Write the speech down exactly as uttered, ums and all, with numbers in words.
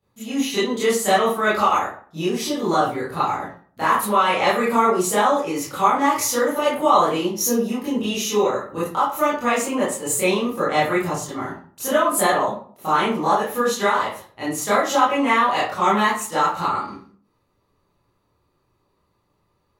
You shouldn't just settle for a car. You should love your car. That's why every car we sell is CarMax certified quality, so you can be sure, with upfront pricing that's the same for every customer. So don't settle. Find love at first drive and start shopping now at CarMax dot com.